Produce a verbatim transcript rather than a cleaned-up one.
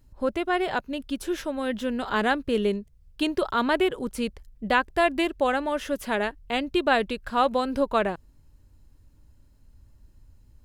হতে পারে আপনি কিছু সময়ের জন্য আরাম পেলেন, কিন্তু আমাদের উচিত ডাক্তারদের পরামর্শ ছাড়া অ্যান্টিবায়োটিক খাওয়া বন্ধ করা।